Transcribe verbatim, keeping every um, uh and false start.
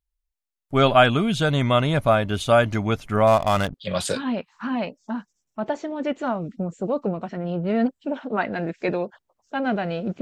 Will I lose any money if I decide to withdraw on it? います。はい、はい。あ、私も実はもうすごく昔、にじゅうねんぐらい前なんですけど、カナダに